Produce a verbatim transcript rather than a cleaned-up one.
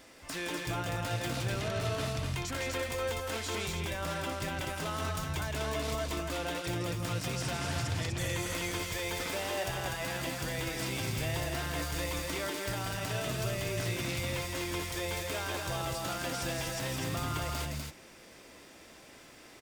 To buy another pillow, traded wood for sheep, now I've got a flock. I don't like mutton, but I do like fuzzy socks. And if you think that I am crazy, then I think you're kind of lazy. If you think I've lost my sense in mind,